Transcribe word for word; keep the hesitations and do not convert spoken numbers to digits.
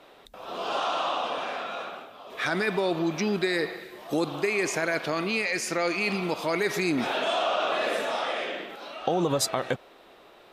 همه با وجود غده سرطانی اسرائیل مخالفیم. All of us are